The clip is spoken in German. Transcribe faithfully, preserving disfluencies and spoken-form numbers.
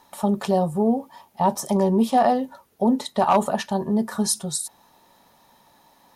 von Clairvaux, Erzengel Michael und der auferstandene Christus.